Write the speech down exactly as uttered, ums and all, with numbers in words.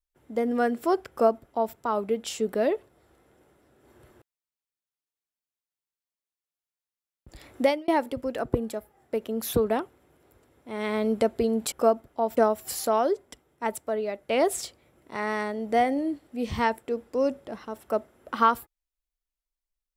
Then one fourth cup of powdered sugar. Then we have to put a pinch of baking soda and a pinch cup of, of salt as per your taste. And then we have to put a half cup half